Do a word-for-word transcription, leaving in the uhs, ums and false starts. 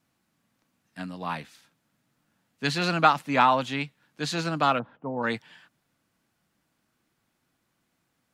and the life. This isn't about theology. This isn't about a story.